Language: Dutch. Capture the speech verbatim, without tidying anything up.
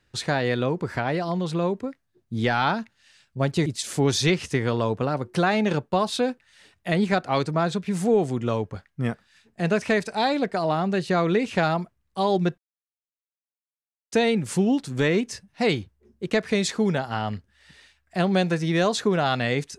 Ga je lopen? Ga je anders lopen? Ja, want je iets voorzichtiger lopen. Laten we kleinere passen en je gaat automatisch op je voorvoet lopen. Ja. En dat geeft eigenlijk al aan dat jouw lichaam al meteen voelt, weet, hé, hey, ik heb geen schoenen aan. En op het moment dat hij wel schoenen aan heeft,